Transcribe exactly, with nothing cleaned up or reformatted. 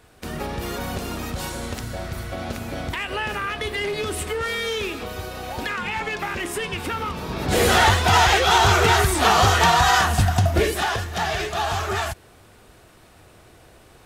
Atlanta, I need to hear you scream. Now everybody sing it, come on. He's a favorite.